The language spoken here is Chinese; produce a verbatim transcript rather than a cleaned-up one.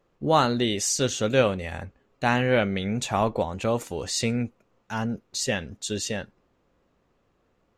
万历四十六年，担任明朝广州府新安县知县。